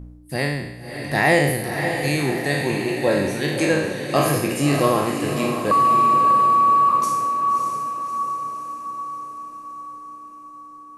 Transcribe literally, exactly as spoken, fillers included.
فاهم؟ أنت عارف إيه وبتاكل إيه كويس، غير كده أرخص بكتير طبعًا إن أنت تجيب